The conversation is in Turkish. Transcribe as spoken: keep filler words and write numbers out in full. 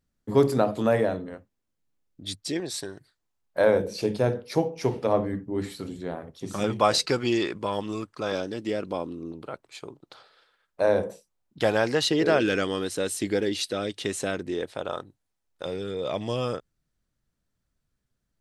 Nikotin aklına gelmiyor. Ciddi misin? Evet, şeker çok çok daha büyük bir uyuşturucu yani Abi kesinlikle. başka bir bağımlılıkla yani diğer bağımlılığını bırakmış oldun. Evet. Genelde şey Ee, derler ama mesela sigara iştahı keser diye falan. Ee, ama